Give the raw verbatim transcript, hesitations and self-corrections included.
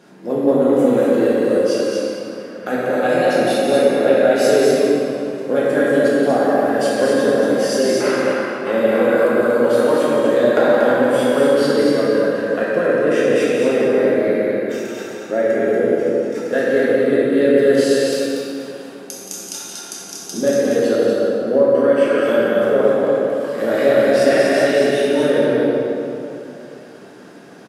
我我能明白这个事情，哎哎，还挺奇怪的。I I say right everything's fine. I springs are like safe, and when I was fortunate, I got I'm springs safe, but I put a additional spring right here, right here. That gives give this mechanism more pressure on the coil, and I have exactly the same spring